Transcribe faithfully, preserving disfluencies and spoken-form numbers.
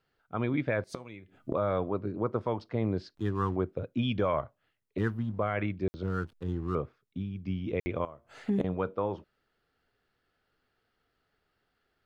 I mean, we've had so many, uh, what the, what the folks came to Skid Row with the E D A R. Everybody deserves a roof, E D A R. Mm-hmm. And what those